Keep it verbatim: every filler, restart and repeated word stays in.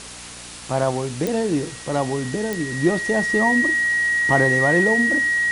para volver a Dios, para volver a Dios. Dios se hace hombre para elevar el hombre